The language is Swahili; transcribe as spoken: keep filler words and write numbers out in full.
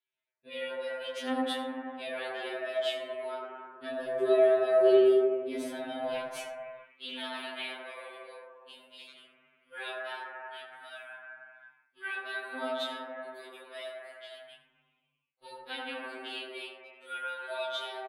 Wewe mitatu, ya rangi ya machungwa na mapora mawili ya samawati, ila aina ya maumbo ni mbili, mraba na duara. Mraba mmoja uko nyuma ya mwingine. Kwa upande mwingine, duara moja